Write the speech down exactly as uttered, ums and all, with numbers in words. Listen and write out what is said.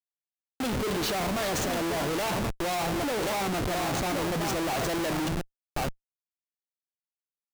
من كل شهر ما يسر الله له، ولو قام كما صام النبي صلى الله عليه وسلم